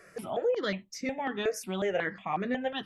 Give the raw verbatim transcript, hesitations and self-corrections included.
There's only like two more ghosts really that are common in the